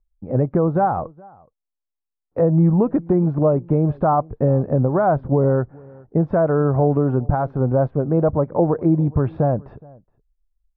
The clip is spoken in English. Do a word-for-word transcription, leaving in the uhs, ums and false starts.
and it goes out. And you look at things like GameStop and, and the rest, where insider holders and passive investment made up like over eighty percent